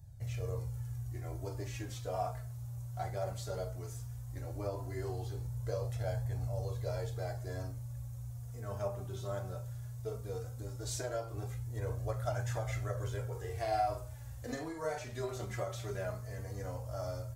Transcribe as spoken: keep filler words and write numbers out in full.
and showed them, you know, what they should stock. I got them set up with, you know, Weld Wheels and Beltec and all those guys back then. You know, helped them design the the, the, the the setup and the, you know, what kind of truck should represent what they have. And then we were actually doing some trucks for them, and, and you know, uh,